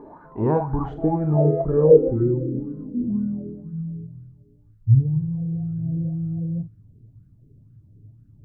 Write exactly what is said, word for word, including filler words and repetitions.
як бурштину краплю.